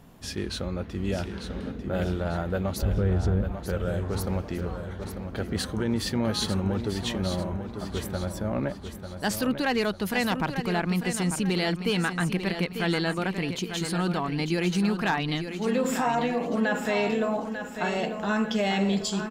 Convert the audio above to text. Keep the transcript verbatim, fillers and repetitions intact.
Sì, sono andati via, sì, sono andati via dal, dal nostro paese dal nostro per paese, questo motivo. Per questo motivo. Capisco benissimo e sono molto vicino a questa nazione. La struttura di Rottofreno è particolarmente sensibile al tema, anche perché fra le lavoratrici ci sono donne di origini ucraine. Voglio fare un appello anche ai amici